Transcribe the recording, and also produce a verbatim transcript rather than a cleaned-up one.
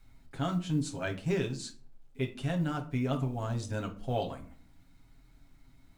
Conscience like his, it cannot be otherwise than appalling.